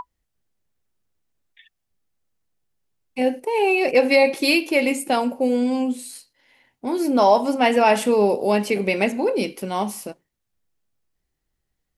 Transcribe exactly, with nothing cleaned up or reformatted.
Eu tenho. Eu vi aqui que eles estão com uns, uns novos, mas eu acho o, o antigo bem mais bonito. Nossa.